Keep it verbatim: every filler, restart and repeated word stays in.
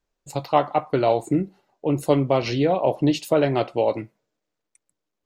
Vertrag abgelaufen und von Bashir auch nicht verlängert worden.